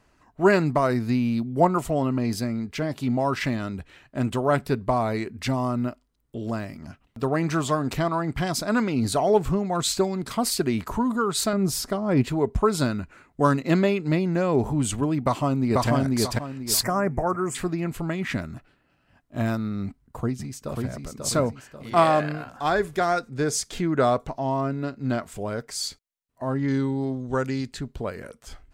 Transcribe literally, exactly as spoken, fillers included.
written by the wonderful and amazing Jackie Marchand and directed by John Lang. The Rangers are encountering past enemies, all of whom are still in custody. Kruger sends Skye to a prison where an inmate may know who's really behind the attack. Behind the attack. Skye barters for the information, and crazy stuff crazy happens. Stuff. So, yeah. um, I've got this queued up on Netflix. Are you ready to play it?